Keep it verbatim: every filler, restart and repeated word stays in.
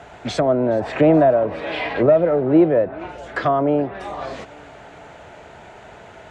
Someone uh, screamed at us, "Love it or leave it, commie."